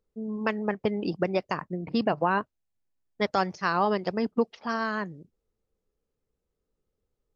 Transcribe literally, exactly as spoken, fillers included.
มันมันเป็นอีกบรรยากาศหนึ่งที่แบบว่าในตอนเช้าอะมันจะไม่พลุกพล่าน